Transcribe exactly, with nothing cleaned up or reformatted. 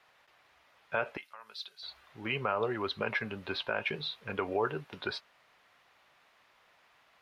At the armistice, Lee-Mallory was mentioned in dispatches and awarded the Distinguished